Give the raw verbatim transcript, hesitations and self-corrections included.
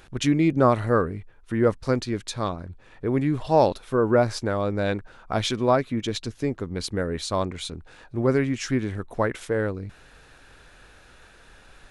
But you need not hurry, for you have plenty of time, and when you halt for a rest now and then, I should like you just to think of Miss Mary Saunderson, and whether you treated her quite fairly.